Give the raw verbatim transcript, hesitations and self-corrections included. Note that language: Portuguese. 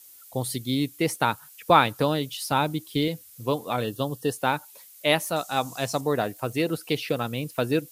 conseguir testar. Tipo, ah, então a gente sabe que, vamos, aliás, vamos testar essa, essa abordagem, fazer os questionamentos, fazer